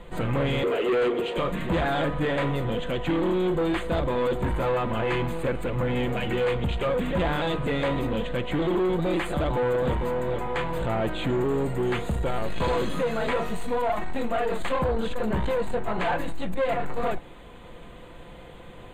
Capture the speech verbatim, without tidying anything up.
Мы моей что я день и ночь хочу быть с тобой, ты стала моим сердцем и моей мечтой. Я день и ночь хочу быть с тобой, хочу быть с тобой. Ты мое письмо, ты мое солнышко, надеюсь, я понравлюсь тебе.